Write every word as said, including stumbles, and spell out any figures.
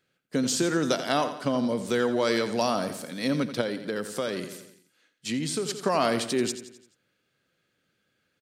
Consider the outcome of their way of life and imitate their faith. Jesus Christ is